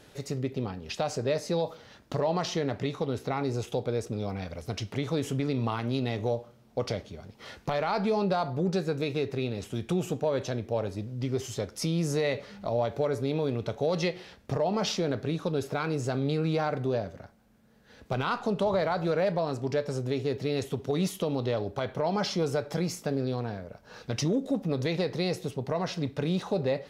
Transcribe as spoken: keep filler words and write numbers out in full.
deficit biti manji. Šta se desilo? Promašio je na prihodnoj strani za sto pedeset miliona evra. Znači, prihodi su bili manji nego očekivani. Pa je radio onda budžet za dve hiljade trinaestu i tu su povećani porezi. Digle su se akcize, ovaj, porez na imovinu takođe. Promašio je na prihodnoj strani za milijardu evra. Pa nakon toga je radio rebalans budžeta za dve hiljade trinaestu po istom modelu, pa je promašio za trista miliona evra. Znači, ukupno dve hiljade trinaeste smo promašili prihode